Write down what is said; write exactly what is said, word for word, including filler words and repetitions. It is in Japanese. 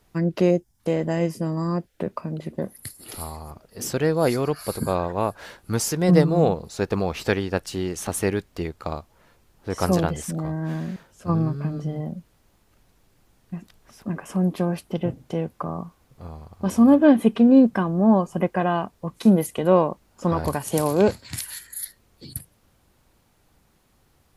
関係って大事だなって感じで。ああ、それはヨーロッパとかは娘でうん。もそうやってもう独り立ちさせるっていうか、そういう感じそうですなんですか？ね。うーそんな感じん。で。なんか尊重してるっていうか、まあ、その分責任感もそれから大きいんですけど、そのはい。子が背負う。